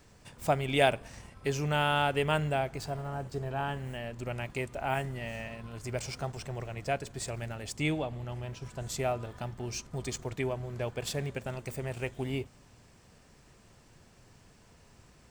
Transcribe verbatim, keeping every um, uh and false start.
familiar. És una demanda que s'ha anat generant durant aquest any en els diversos campus que hem organitzat, especialment a l'estiu, amb un augment substancial del campus multiesportiu amb un deu per cent, i per tant el que fem és recollir